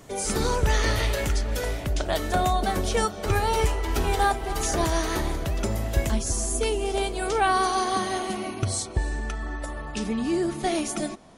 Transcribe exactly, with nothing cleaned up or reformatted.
It's alright, but I know that you're breaking up inside. I see it in your eyes. Even you face the